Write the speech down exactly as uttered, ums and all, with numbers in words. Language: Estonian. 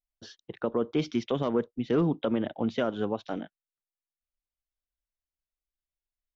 et ka protestist osavõtmise õhutamine on seadusevastane.